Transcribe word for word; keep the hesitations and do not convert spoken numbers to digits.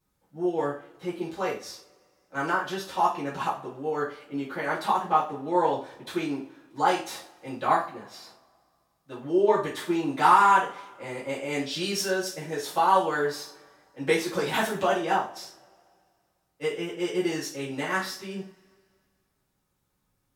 war taking place. And I'm not just talking about the war in Ukraine. I'm talking about the war between light and darkness. The war between God and, and, and Jesus and his followers and basically everybody else. It, it, it is a nasty